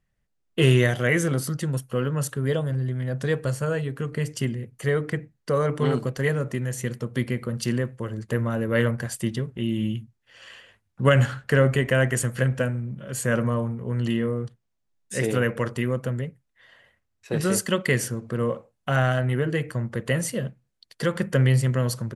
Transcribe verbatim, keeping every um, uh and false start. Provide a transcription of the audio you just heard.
Eh, a raíz de los últimos problemas que hubieron en la eliminatoria pasada, yo creo que es Chile. Creo que todo el pueblo Mm, ecuatoriano tiene cierto pique con Chile por el tema de Byron Castillo. Y bueno, creo que cada que se enfrentan se arma un, un lío sí, extradeportivo también. sí, Entonces sí. creo que eso, pero a nivel de competencia, creo que también siempre hemos competido